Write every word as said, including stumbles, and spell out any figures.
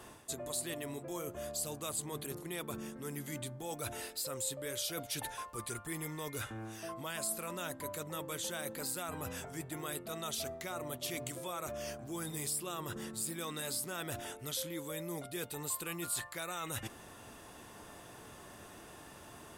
К последнему бою солдат смотрит в небо, но не видит Бога. Сам себе шепчет: потерпи немного. Моя страна, как одна большая казарма. Видимо, это наша карма. Че Гевара, воины ислама, зеленое знамя. Нашли войну где-то на страницах Корана.